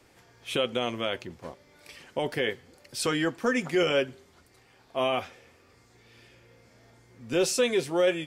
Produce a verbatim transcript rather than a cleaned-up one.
Shut down the vacuum pump. Okay, so you're pretty good. Uh, this thing is ready